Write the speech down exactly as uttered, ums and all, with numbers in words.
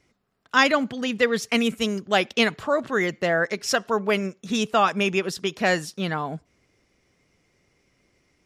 I don't believe there was anything like inappropriate there, except for when he thought maybe it was because, you know,